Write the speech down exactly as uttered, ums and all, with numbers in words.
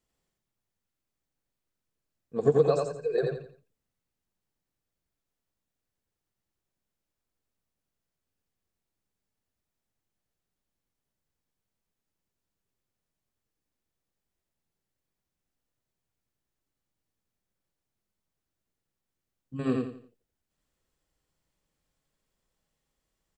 المفروض كنا اصلا نتكلم. امم